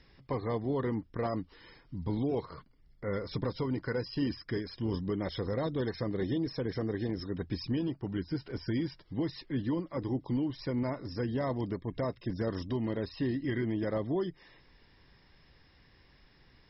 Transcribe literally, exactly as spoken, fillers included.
пагаворым пра блог супрацоўніка расійскай службы нашага радыё Александра Генеса. Александр Генес — гэта пісьменнік, публіцыст, эсэіст. Вось ён адгукнуўся на заяву дэпутаткі Дзярждумы Расіі Ірыны Яравой,